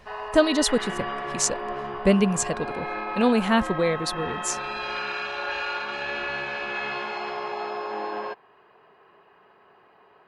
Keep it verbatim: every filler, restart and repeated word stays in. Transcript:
"Tell me just what you think," he said, bending his head a little, and only half aware of his words.